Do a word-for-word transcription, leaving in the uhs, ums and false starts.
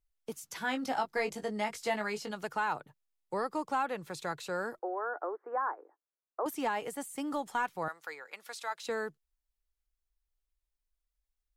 It's time to upgrade to the next generation of the cloud. Oracle Cloud Infrastructure, or O C I. O C I is a single platform for your infrastructure,